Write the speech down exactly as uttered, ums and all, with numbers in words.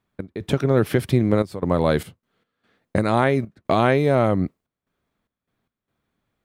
And it took another fifteen minutes out of my life. And I, I, um,